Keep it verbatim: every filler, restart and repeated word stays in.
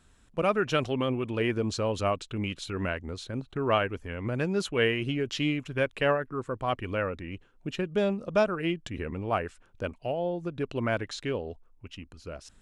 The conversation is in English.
But other gentlemen would lay themselves out to meet Sir Magnus and to ride with him, and in this way he achieved that character for popularity which had been a better aid to him in life than all the diplomatic skill which he possessed.